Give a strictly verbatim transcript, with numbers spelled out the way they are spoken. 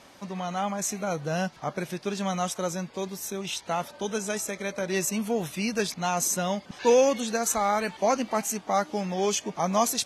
Do Manaus Mais Cidadã, a Prefeitura de Manaus trazendo todo o seu staff, todas as secretarias envolvidas na ação, todos dessa área podem participar conosco. A nossa